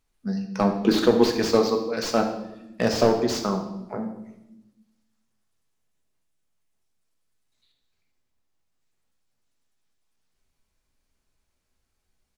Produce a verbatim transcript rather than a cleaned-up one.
né? Então, por isso que eu busquei essa, essa, essa opção.